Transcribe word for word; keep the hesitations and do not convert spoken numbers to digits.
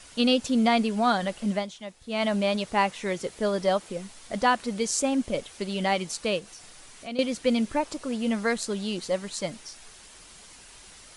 In eighteen ninety-one, a convention of piano manufacturers at Philadelphia adopted this same pitch for the United States, and it has been in practically universal use ever since.